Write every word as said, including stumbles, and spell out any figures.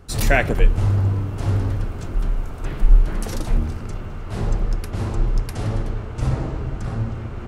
Lose track of it.